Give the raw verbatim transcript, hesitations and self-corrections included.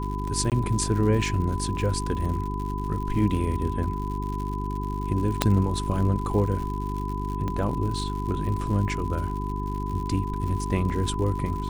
The same consideration that suggested him repudiated him. He lived in the most violent quarter, and doubtless was influential there, and deep in its dangerous workings.